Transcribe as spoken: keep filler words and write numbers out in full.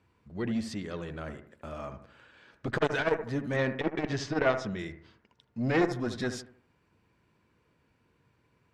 Where do you see L A Knight? Um, because I, man, it, it just stood out to me. Miz was just